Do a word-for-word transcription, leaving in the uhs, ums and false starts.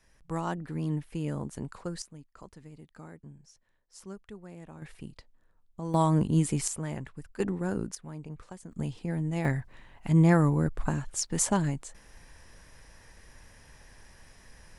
Broad green fields and closely cultivated gardens sloped away at our feet, a long, easy slant with good roads winding pleasantly here and there, and narrower paths besides.